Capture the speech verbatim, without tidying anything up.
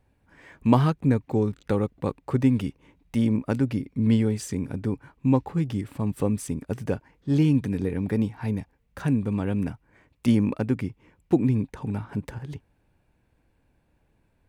ꯃꯍꯥꯛꯅ ꯀꯣꯜ ꯇꯧꯔꯛꯄ ꯈꯨꯗꯤꯡꯒꯤ ꯇꯤꯝ ꯑꯗꯨꯒꯤ ꯃꯤꯑꯣꯏꯁꯤꯡ ꯑꯗꯨ ꯃꯈꯣꯏꯒꯤ ꯐꯝꯐꯝꯁꯤꯡ ꯑꯗꯨꯗ ꯂꯦꯡꯗꯅ ꯂꯩꯔꯝꯒꯅꯤ ꯍꯥꯏꯅ ꯈꯟꯕ ꯃꯔꯝꯅ ꯇꯤꯝ ꯑꯗꯨꯒꯤ ꯄꯨꯛꯅꯤꯡ ꯊꯧꯅꯥ ꯍꯟꯊꯍꯜꯂꯤ ꯫